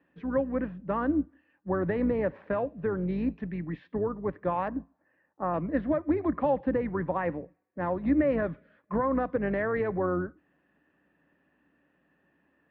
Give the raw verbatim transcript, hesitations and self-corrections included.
Israel would have done, where they may have felt their need to be restored with God, um, is what we would call today revival. Now, you may have grown up in an area where